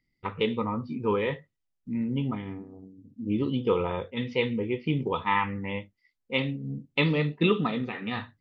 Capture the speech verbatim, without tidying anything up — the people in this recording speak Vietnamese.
là em có nói với chị rồi ấy. Ừ, nhưng mà ví dụ như kiểu là em xem mấy cái phim của Hàn này, em em em cái lúc mà em rảnh nha,